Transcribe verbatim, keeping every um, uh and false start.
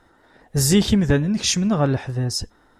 Zik imdanen kecmen ɣer leḥbas.